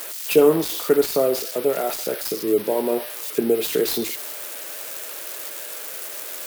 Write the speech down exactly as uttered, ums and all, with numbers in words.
Jones criticized other aspects of the Obama administration's